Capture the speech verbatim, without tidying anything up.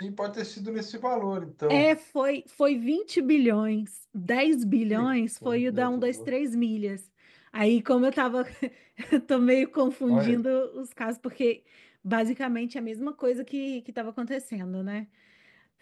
Sim, pode ter sido nesse valor, então. É, foi, foi vinte bilhões. dez bilhões foi o da um, dois, três milhas. Aí, como eu tava, eu tô meio confundindo Olha, os casos, porque basicamente é a mesma coisa que que estava acontecendo, né?